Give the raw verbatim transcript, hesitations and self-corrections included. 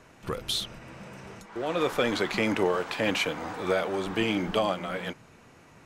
Strips. One of the things that came to our attention that was being done in